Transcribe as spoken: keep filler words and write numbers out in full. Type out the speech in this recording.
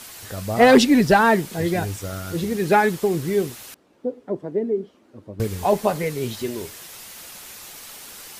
Acabar. É os grisalhos, tá ligado? Grisalhos. Os grisalhos que estão vivos. É o favelês. É o favelês. Olha o favelês de novo.